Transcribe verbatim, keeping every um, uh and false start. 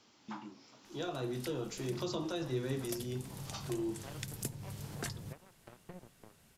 Yeah, like return your tray, cause sometimes they very busy to